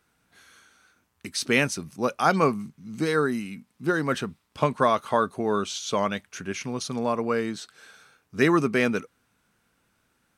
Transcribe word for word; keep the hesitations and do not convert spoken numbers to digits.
expansive. I'm a very, very much a punk rock, hardcore, sonic traditionalist in a lot of ways. They were the band that